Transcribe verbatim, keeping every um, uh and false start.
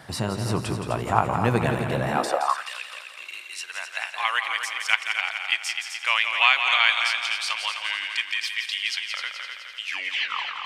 It sounds a little too bloody hard. I'm never going to get a house. Is it about that? I reckon it's exactly that. It's, it's going, why would I listen to someone who did this fifty years ago?